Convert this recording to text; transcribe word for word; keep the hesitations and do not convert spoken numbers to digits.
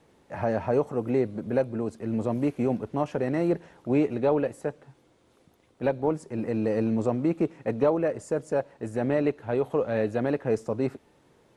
هيخرج ليه بلاك بلوز الموزمبيقي يوم اتناشر يناير، والجوله السادسه بلاك بولز الموزمبيقي الجوله السادسه الزمالك هيخرج الزمالك هيستضيف